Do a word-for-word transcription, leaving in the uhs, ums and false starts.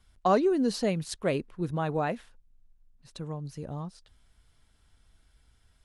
"Are you in the same scrape with my wife?" Mister Romsey asked.